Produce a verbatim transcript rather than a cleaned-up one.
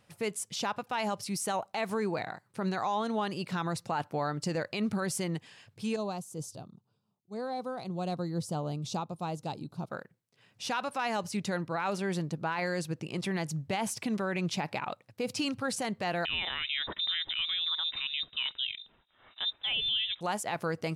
Fits, Shopify helps you sell everywhere, from their all-in-one e-commerce platform to their in-person P O S system. Wherever and whatever you're selling, Shopify's got you covered. Shopify helps you turn browsers into buyers with the internet's best converting checkout. fifteen percent better. Less effort thanks